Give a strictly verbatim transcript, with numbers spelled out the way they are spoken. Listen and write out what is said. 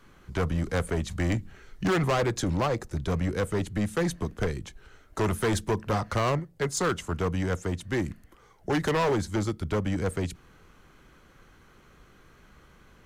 W F H B, you're invited to like the W F H B Facebook page. Go to facebook dot com and search for W F H B. Or you can always visit the W F H B